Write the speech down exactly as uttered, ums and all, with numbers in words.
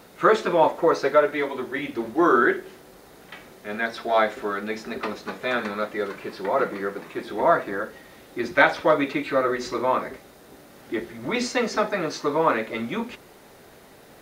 First of all, of course, I got to be able to read the word, and that's why for at least Nicholas and Nathaniel, not the other kids who ought to be here, but the kids who are here, is that's why we teach you how to read Slavonic. If we sing something in Slavonic and you